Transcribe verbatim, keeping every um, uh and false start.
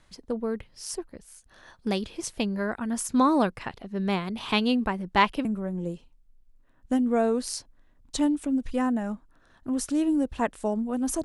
the word circus, laid his finger on a smaller cut of a man hanging by the back of angeringly, then rose, turned from the piano, and was leaving the platform when a sudden